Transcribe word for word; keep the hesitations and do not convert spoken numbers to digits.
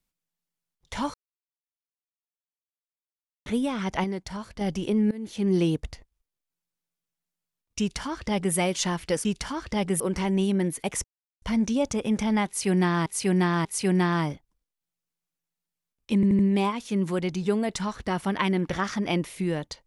Tochter. Ria hat eine Tochter, die in München lebt. Die Tochtergesellschaft des die Tochter des Unternehmens expandierte international. international. Im Märchen wurde die junge Tochter von einem Drachen entführt.